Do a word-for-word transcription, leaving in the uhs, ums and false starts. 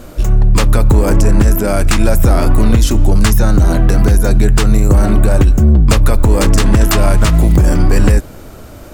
Baka kuajeneza kila saa kunishuku mnisa na dembeza geto ni one girl. Baka kuajeneza na kubembele